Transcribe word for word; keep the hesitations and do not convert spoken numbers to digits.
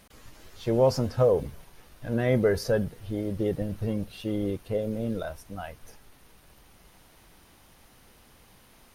She wasn't home. A neighbor said he didn't think she came in last night.